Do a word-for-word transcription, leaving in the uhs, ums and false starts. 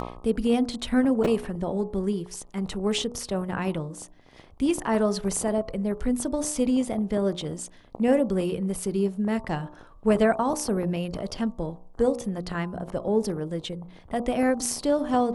They began to turn away from the old beliefs and to worship stone idols. These idols were set up in their principal cities and villages, notably in the city of Mecca, where there also remained a temple built in the time of the older religion that the Arabs still held